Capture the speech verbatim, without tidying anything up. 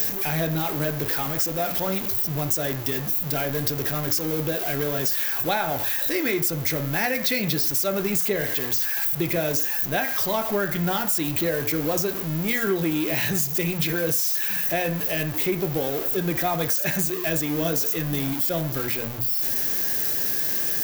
I had not read the comics at that point. Once I did dive into the comics a little bit, I realized, wow, they made some dramatic changes to some of these characters, because that Clockwork Nazi character wasn't nearly as dangerous and, and capable in the comics as, as he was in the film version.